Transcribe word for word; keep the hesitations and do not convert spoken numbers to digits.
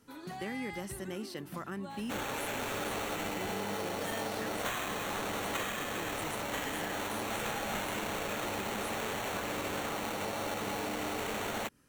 They're your destination for unbeatable